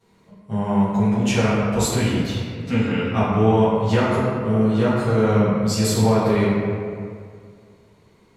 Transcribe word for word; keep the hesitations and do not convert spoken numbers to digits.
а, комбуча постоїть. Мгм. Або як, е, як е, з'ясувати